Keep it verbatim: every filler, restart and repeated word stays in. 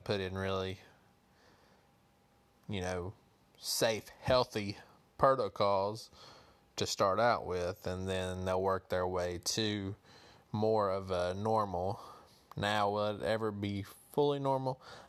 put in really, you know, safe, healthy protocols to start out with, and then they'll work their way to more of a normal. Now, will it ever be fully normal?